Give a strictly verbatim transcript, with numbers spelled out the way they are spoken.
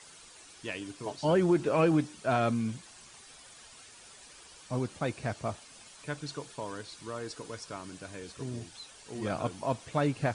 Yeah, you'd have thought so. I would, I would, um, I would play Kepa. Kepa's got Forest, Raya's got West Ham, and De Gea's got Wolves. All yeah, I'd, I'd play Kepa